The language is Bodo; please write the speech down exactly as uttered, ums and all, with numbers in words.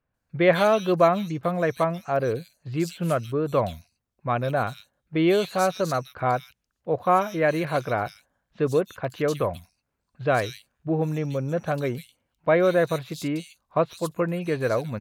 बेहा गोबां बिफां-लाइफां आरो जिब-जुनादबो दं मानोना बेयो सा-सोनाब घाट अखायारि हाग्रा जोबोद खाथियाव दं, जाय बुहुमनि मोननो थाङै बाय'दायभारसिटि हटस्पटफोरनि गेजेराव मोनसे।